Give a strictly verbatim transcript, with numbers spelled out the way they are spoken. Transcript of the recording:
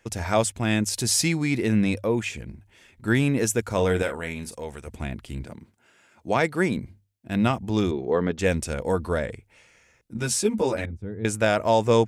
to houseplants to seaweed in the ocean, green is the color that reigns over the plant kingdom. Why green and not blue or magenta or gray? The simple answer is that although